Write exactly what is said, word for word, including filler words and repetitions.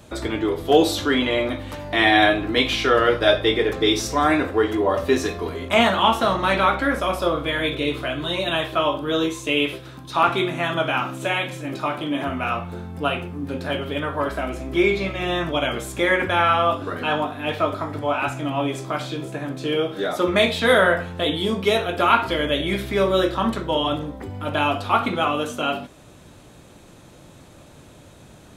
It's going to do a full screening and make sure that they get a baseline of where you are physically. And also, my doctor is also very gay friendly, and I felt really safe talking to him about sex and talking to him about like the type of intercourse I was engaging in, what I was scared about. Right. I, want, I felt comfortable asking all these questions to him too. Yeah. So make sure that you get a doctor that you feel really comfortable about talking about all this stuff.